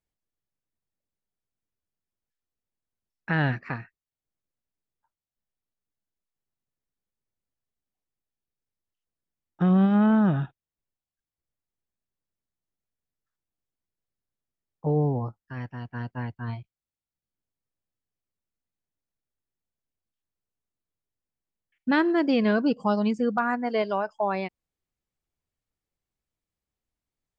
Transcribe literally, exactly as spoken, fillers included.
อ่าค่ะอ๋อโอ้ตายตายตายตายตายนั่นน่ะดิเนอะบิตคอยตรงนี้ซื้อบ้านได้เลยร้อยคอย